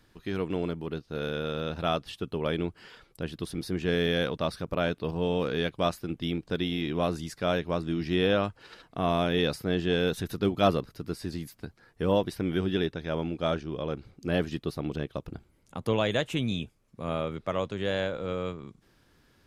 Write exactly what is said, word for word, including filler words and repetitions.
roky rovnou, nebo jdete hrát čtvrtou lineu. Takže to si myslím, že je otázka právě toho, jak vás ten tým, který vás získá, jak vás využije a, a je jasné, že se chcete ukázat, chcete si říct, jo, vy jste mi vyhodili, tak já vám ukážu, ale ne vždy to samozřejmě klapne. A to lajdačení, vypadalo to, že